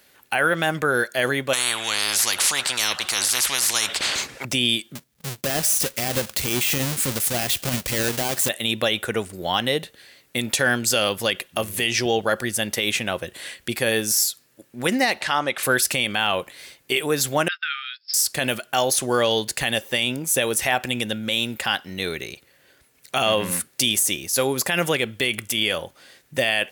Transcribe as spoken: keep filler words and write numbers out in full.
I remember everybody was like freaking out because this was like the best adaptation for the Flashpoint Paradox that anybody could have wanted in terms of like a visual representation of it. Because when that comic first came out, it was one of those kind of Elseworld kind of things that was happening in the main continuity of mm-hmm. D C. So it was kind of like a big deal that